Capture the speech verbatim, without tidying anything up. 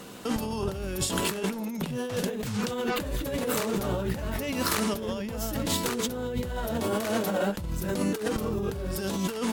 او عشق کلوم که نارکه خدایا ای خدایا سشت جایا زنده زنده